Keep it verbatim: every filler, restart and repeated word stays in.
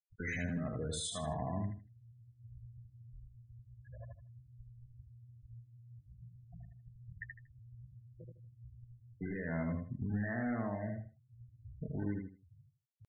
version of this song. Yeah, now we